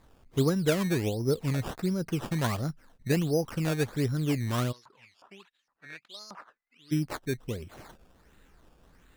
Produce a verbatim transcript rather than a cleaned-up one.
He went down the Volga on a steamer to Samara, then walked another three hundred miles on foot, and at last reached the place.